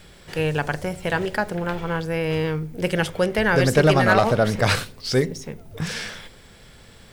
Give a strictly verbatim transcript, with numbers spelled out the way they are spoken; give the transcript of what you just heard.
Que la parte de cerámica tengo unas ganas de, de que nos cuenten a de ver si tienen algo. De meterle mano a la cerámica, ¿sí? Sí, sí.